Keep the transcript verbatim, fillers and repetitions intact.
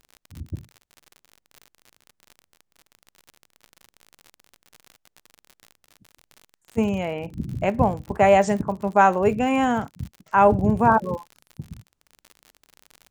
Sim, é. É bom, porque aí a gente compra um valor e ganha algum valor.